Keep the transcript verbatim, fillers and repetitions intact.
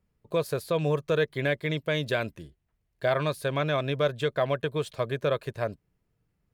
ଲୋକ ଶେଷ ମୁହୂର୍ତ୍ତରେ କିଣାକିଣି ପାଇଁ ଯାଆନ୍ତି, କାରଣ ସେମାନେ ଅନିବାର୍ଯ୍ୟ କାମଟିକୁ ସ୍ଥଗିତ ରଖିଥାନ୍ତି ।